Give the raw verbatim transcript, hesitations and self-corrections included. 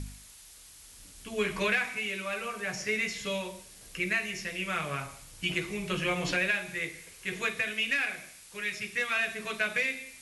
tuvo el coraje y el valor de hacer eso que nadie se animaba y que juntos llevamos adelante, que fue terminar con el sistema de F J P